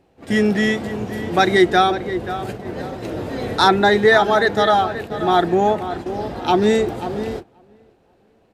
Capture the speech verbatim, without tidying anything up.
কিন্দি বাড়িয়াইতাম আর নাইলে আমারে তারা মারবো। আমি